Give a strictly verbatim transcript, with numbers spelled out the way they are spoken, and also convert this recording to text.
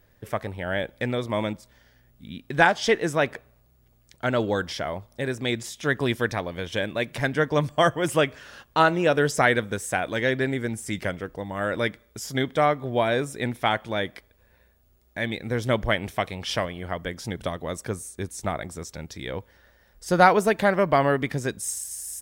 fucking hear it. In those moments, that shit is like an award show. It is made strictly for television. Like, Kendrick Lamar was like on the other side of the set. Like, I didn't even see Kendrick Lamar. Like, Snoop Dogg was, in fact, like, I mean, there's no point in fucking showing you how big Snoop Dogg was because it's not existent to you. So that was like kind of a bummer because it's